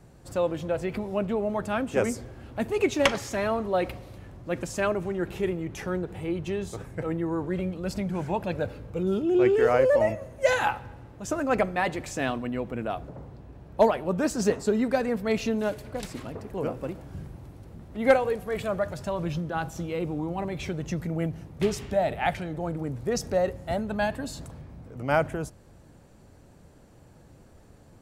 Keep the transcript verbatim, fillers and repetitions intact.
television dot t v. Can we want to do it one more time? Should yes. we? I think it should have a sound like, like the sound of when you're a kid and you turn the pages when you were reading, listening to a book, like the. Like your iPhone. Yeah, something like a magic sound when you open it up. All right. Well, this is it. So you've got the information. Uh, grab a seat, Mike. Take a look up, buddy. You got all the information on breakfast television dot c a, but we want to make sure that you can win this bed. Actually, you're going to win this bed and the mattress. The mattress.